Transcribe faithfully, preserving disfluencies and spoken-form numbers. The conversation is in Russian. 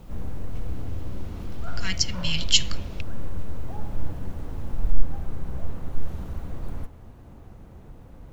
Катя Бельчик.